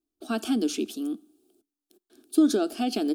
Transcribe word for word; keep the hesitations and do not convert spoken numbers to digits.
化碳的水平。作者开展的